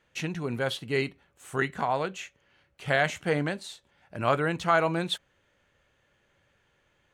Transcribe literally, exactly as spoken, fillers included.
to investigate free college, cash payments, and other entitlements.